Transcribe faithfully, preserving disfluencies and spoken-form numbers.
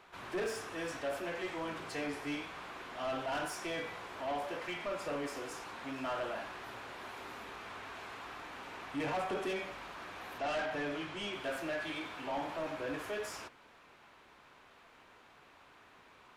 This is definitely going to change the uh, landscape of the treatment services in Nagaland. You have to think that there will be definitely long-term benefits